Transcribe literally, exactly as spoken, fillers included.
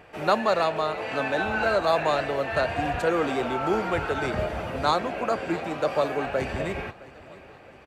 ನಮ್ಮ ರಾಮ ನಮ್ಮೆಲ್ಲರ ರಾಮ ಅನ್ನುವಂಥ ಈ ಚಳವಳಿಯಲ್ಲಿ ಮೂವ್ಮೆಂಟಲ್ಲಿ ನಾನು ಕೂಡ ಪ್ರೀತಿಯಿಂದ ಪಾಲ್ಗೊಳ್ತಾ ಇದ್ದೀನಿ.